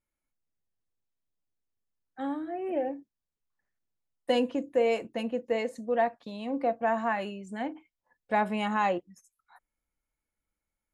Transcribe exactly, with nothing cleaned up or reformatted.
Ah, é. Tem que ter, tem que ter esse buraquinho que é para a raiz, né? Para vir a raiz.